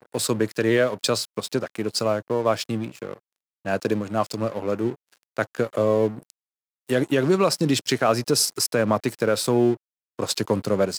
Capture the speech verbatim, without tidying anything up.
osoby, který je občas prostě taky docela jako vášnivý, že jo. Ne, tedy možná v tomhle ohledu. Tak uh, jak, jak vy vlastně, když přicházíte s, s tématy, které jsou prostě kontroverzní,